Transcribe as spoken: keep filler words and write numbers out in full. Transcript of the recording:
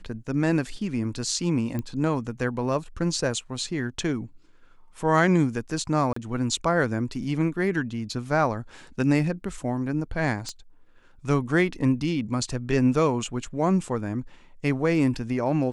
the men of Hevium to see me and to know that their beloved princess was here too. For I knew that this knowledge would inspire them to even greater deeds of valor than they had performed in the past, though great indeed must have been those which won for them a way into the almost